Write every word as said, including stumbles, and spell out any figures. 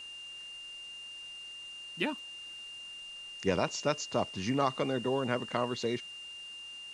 Yeah. Yeah, that's that's tough. Did you knock on their door and have a conversation?